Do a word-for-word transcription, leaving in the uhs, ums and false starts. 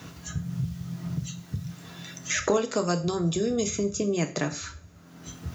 сколько в одном дюйме сантиметров